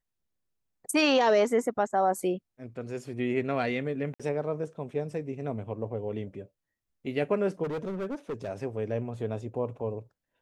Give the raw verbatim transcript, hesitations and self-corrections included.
Sí, a veces se pasaba así. Entonces yo dije, no, ahí me- le empecé a agarrar desconfianza y dije, no, mejor lo juego limpio. Y ya cuando descubrí otros juegos, pues ya se fue la emoción así por, por,